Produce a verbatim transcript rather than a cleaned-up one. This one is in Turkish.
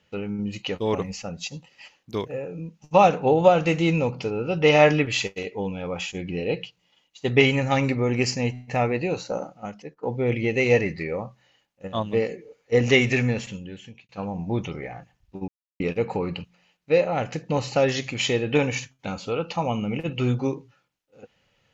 müzik yapan Doğru. insan için. Doğru. E, var, o var dediğin noktada da değerli bir şey olmaya başlıyor giderek. İşte beynin hangi bölgesine hitap ediyorsa artık o bölgede yer ediyor. E, Anladım. ve el değdirmiyorsun, diyorsun ki tamam budur yani. Bu bir yere koydum. Ve artık nostaljik bir şeyle dönüştükten sonra tam anlamıyla duygu